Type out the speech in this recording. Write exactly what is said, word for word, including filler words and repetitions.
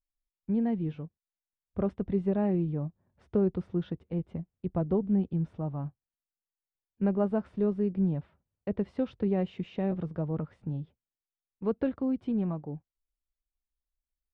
Ненавижу. Просто презираю ее, стоит услышать эти и подобные им слова. На глазах слезы и гнев. Это все, что я ощущаю в разговорах с ней. Вот только уйти не могу.